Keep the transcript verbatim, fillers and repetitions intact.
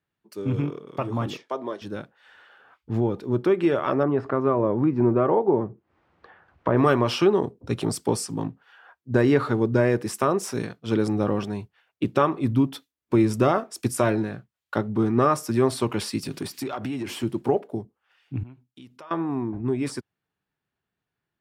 Угу. Под матч. Под матч, да. Вот. В итоге она мне сказала, выйди на дорогу, поймай машину таким способом, доехай вот до этой станции железнодорожной, и там идут поезда специальные, как бы на стадион Сокер-Сити. То есть ты объедешь всю эту пробку, угу. и там, ну, если